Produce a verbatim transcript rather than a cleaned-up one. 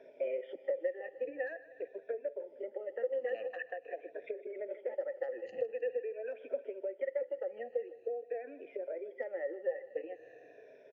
eh, suspender la actividad, se suspende por un tiempo determinado claro. hasta que la situación epidemiológica se restablece. Son criterios epidemiológicos que en cualquier caso también se discuten y se revisan a la luz de la experiencia.